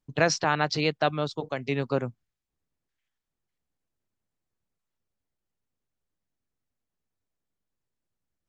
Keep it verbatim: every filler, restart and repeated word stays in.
Interest आना चाहिए तब मैं उसको कंटिन्यू करूँ।